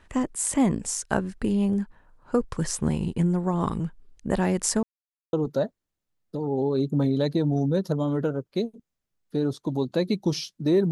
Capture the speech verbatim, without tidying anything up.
that sense of being hopelessly in the wrong that I had so होता है। तो वो एक महिला के मुंह में थर्मामीटर रख के फिर उसको बोलता है कि कुछ देर